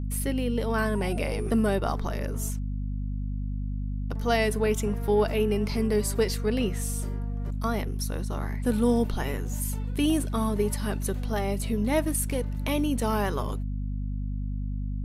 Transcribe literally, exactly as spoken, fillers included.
silly little anime game, the mobile players. The players waiting for a Nintendo Switch release. I am so sorry. The lore players. These are the types of players who never skip any dialogue.